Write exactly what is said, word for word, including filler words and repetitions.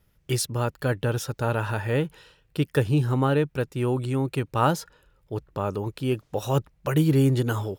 इस बात का डर सता रहा है कि कहीं हमारे प्रतियोगियों के पास उत्पादों की एक बहुत बड़ी रेंज न हो।